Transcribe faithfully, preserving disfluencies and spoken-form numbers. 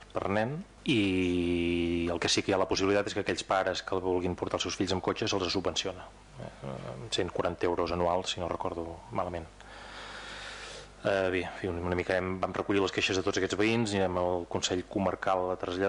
per nen, i el que sí que hi ha la possibilitat és que aquells pares que vulguin portar els seus fills amb cotxe se'ls subvenciona, cent quaranta euros anuals, si no recordo malament. Eh, bé, una mica hem, vam recollir les queixes de tots aquests veïns, anirem al Consell Comarcal a traslladar